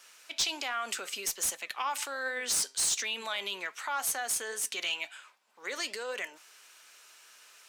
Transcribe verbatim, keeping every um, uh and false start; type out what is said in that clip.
niching down to a few specific offers, streamlining your processes, getting really good and